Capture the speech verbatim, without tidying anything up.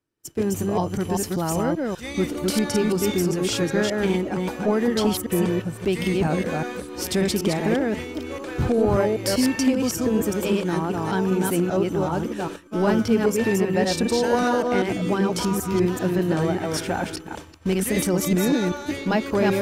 Spoons of all-purpose flour with two tablespoons of sugar and a quarter teaspoon of baking powder. Stir together. Pour two tablespoons of eggnog, I'm using eggnog, one tablespoon of vegetable oil, and one teaspoon of vanilla extract. Mix until smooth. Microwave